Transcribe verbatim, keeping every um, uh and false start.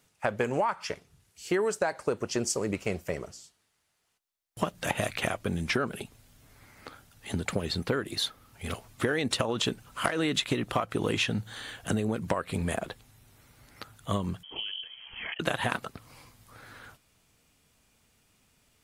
have been watching. Here was that clip, which instantly became famous. What the heck happened in Germany in the twenties and thirties? You know, very intelligent, highly educated population, and they went barking mad. Um, how did that happen?